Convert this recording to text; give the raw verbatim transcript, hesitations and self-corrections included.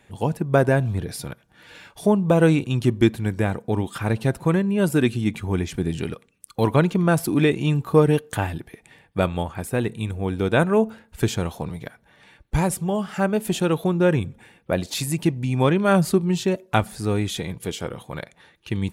نقاط بدن میرسونه. خون برای اینکه بتونه در عروق حرکت کنه نیاز داره که یکی هلش بده جلو. ارگانی که مسئول این کار قلبه و ماحصل این هل دادن رو فشار خون میگن. پس ما همه فشار خون داریم، ولی چیزی که بیماری محسوب میشه افزایش این فشار خونه که می